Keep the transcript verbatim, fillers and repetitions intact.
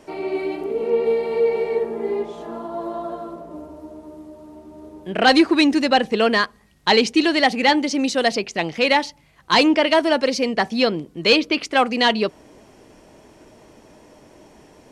Radio Juventud de Barcelona, al estilo de las grandes emisoras extranjeras, ha encargado la presentación de este extraordinario